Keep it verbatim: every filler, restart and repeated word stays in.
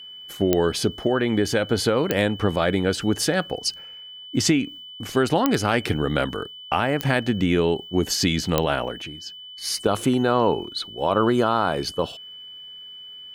for supporting this episode and providing us with samples. You see, for as long as I can remember, I have had to deal with seasonal allergies. Stuffy nose, watery eyes, the